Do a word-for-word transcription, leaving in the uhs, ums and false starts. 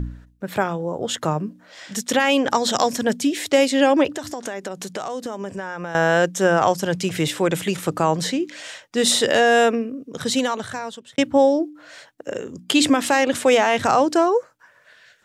mevrouw Oskam. De trein als alternatief deze zomer. Ik dacht altijd dat de auto met name het alternatief is voor de vliegvakantie. Dus um, gezien alle chaos op Schiphol, uh, kies maar veilig voor je eigen auto.